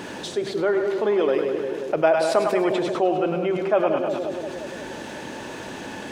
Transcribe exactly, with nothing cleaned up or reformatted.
speaks very clearly about something which is called the New Covenant.